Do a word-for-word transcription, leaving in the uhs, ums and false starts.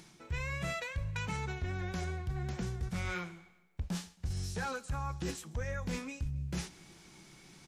Shall I talk? It's where we meet.